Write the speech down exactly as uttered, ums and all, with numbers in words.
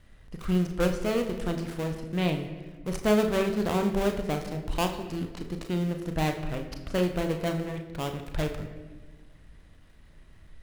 The Queen's birthday, the twenty-fourth of May, was celebrated on board the vessel Pottle Deep to the tune of the bagpipes played by the Governor Scottish Piper.